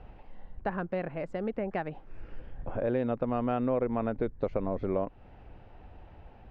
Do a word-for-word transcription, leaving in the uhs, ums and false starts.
tähän perheeseen? Miten kävi? Elina, tämä meidän nuorimmainen tyttö, sanoi silloin